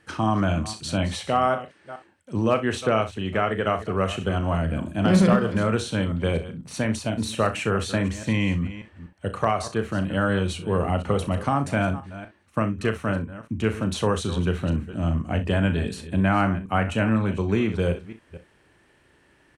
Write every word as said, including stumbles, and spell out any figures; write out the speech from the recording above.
comments saying, Scott, love your stuff, but you got to get off the Russia bandwagon. And I started noticing that same sentence structure, same theme across different areas where I post my content from different different sources and different um, identities. And now I'm, I generally believe that